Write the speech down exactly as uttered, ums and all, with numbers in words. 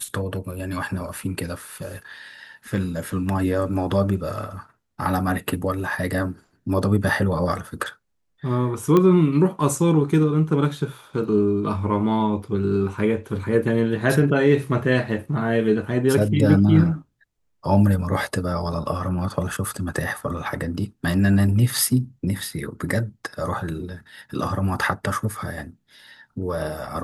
اصطادوا يعني واحنا واقفين كده في في ال- في المية. الموضوع بيبقى على مركب ولا حاجة. الموضوع بيبقى حلو أوي على فكرة. اه بس برضه نروح آثار وكده، ولا انت مالكش في الأهرامات والحاجات والحاجات يعني الحاجات، انت ايه في متاحف معابد الحاجات دي لك فيه تصدق ليك فيها؟ أنا عمري ما روحت بقى ولا الأهرامات ولا شفت متاحف ولا الحاجات دي، مع إن أنا نفسي نفسي بجد أروح ال- الأهرامات حتى أشوفها يعني، وأروح